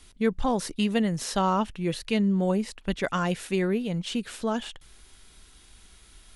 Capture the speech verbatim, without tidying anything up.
Your pulse even and soft, your skin moist, but your eye fiery and cheek flushed.